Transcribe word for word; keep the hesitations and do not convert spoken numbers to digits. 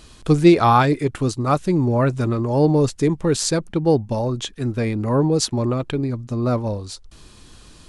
To the eye, it was nothing more than an almost imperceptible bulge in the enormous monotony of the levels.